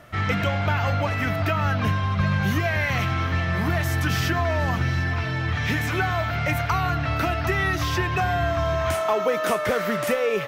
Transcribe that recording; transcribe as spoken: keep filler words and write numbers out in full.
It don't matter what you've done, yeah, rest assured, His love is unconditional. I wake up every day